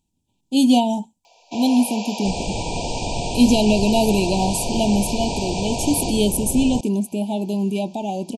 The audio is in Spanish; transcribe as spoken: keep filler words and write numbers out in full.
Y ya no es tanto tiempo. Y ya luego le agregas la mezcla de tres leches y ese sí lo tienes que dejar de un día para otro